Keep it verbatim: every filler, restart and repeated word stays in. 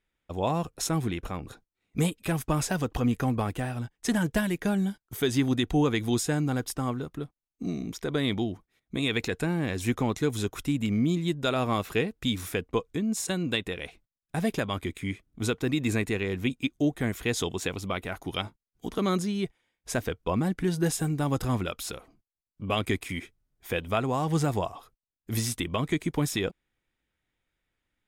avoir sans vous les prendre. Mais quand vous pensez à votre premier compte bancaire, tu sais, dans le temps à l'école, là, vous faisiez vos dépôts avec vos scènes dans la petite enveloppe. Là. Hum, c'était bien beau. Mais avec le temps, ce vieux compte-là vous a coûté des milliers de dollars en frais, puis vous ne faites pas une scène d'intérêt. Avec la Banque Q, vous obtenez des intérêts élevés et aucun frais sur vos services bancaires courants. Autrement dit, ça fait pas mal plus de scènes dans votre enveloppe, ça. Banque Q. Faites valoir vos avoirs. Visitez banque q point c a.